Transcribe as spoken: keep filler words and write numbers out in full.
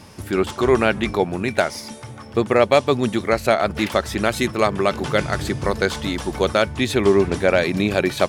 virus corona di komunitas. Beberapa pengunjuk rasa anti vaksinasi telah melakukan aksi protes di ibu kota di seluruh negara ini hari Sabtu